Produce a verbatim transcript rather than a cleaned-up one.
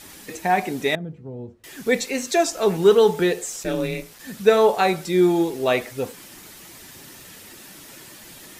attack and damage rolls, which is just a little bit silly, though I do like the